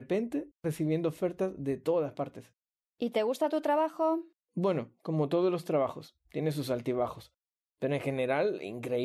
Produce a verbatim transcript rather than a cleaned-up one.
repente recibiendo ofertas de todas partes. ¿Y te gusta tu trabajo? Bueno, como todos los trabajos, tiene sus altibajos, pero en general, increíble.